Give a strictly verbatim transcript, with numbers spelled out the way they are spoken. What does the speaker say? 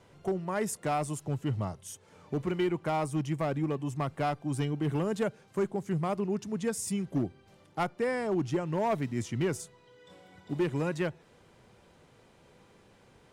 com mais casos confirmados. O primeiro caso de varíola dos macacos em Uberlândia foi confirmado no último dia cinco. Até o dia nove deste mês, Uberlândia